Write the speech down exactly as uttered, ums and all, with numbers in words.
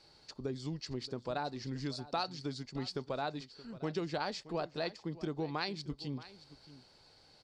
das últimas temporadas, nos resultados das últimas temporadas, onde eu já acho que o Atlético entregou mais do que